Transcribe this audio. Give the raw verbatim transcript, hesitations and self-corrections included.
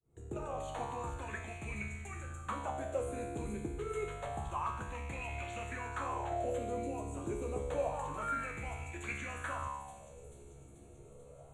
Lâche quand on entend les gros pounes. Mon tapette à ses tonnes. Je la raconte encore car je la vis encore. Au fond de moi ça résonne encore. Je n'assumerai pas d'être réduit à ça.